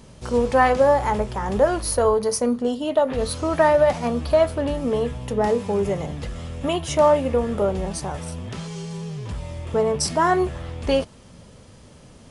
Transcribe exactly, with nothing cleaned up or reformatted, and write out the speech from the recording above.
screwdriver and a candle. So just simply heat up your screwdriver and carefully make twelve holes in it. Make sure you don't burn yourself. When it's done, take